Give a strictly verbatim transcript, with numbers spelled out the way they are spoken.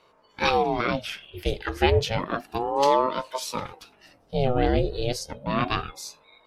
I love the Avenger of the new episode. He really is a badass.